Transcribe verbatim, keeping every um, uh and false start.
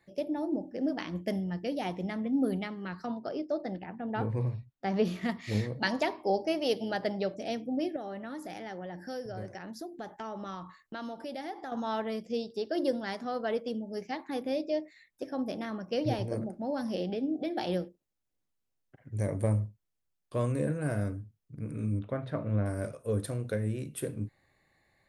Kết nối một cái mối bạn tình mà kéo dài từ năm đến mười năm mà không có yếu tố tình cảm trong đó. Đúng rồi. Tại vì Đúng rồi. bản chất của cái việc mà tình dục thì em cũng biết rồi, nó sẽ là gọi là khơi gợi cảm xúc và tò mò, mà một khi đã hết tò mò rồi thì chỉ có dừng lại thôi và đi tìm một người khác thay thế, chứ chứ không thể nào mà kéo dài của một mối quan hệ đến đến vậy được. Dạ vâng, có nghĩa là ừm, quan trọng là ở trong cái chuyện